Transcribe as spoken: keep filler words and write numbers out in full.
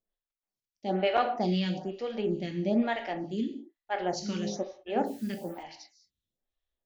També va obtenir el títol d'intendent mercantil per l'Escola Superior de Comerç.